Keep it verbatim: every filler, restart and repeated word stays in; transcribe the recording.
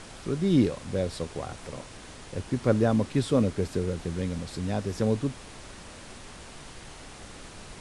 Dio, verso quattro. E qui parliamo chi sono queste ore che vengono segnate. Siamo tutti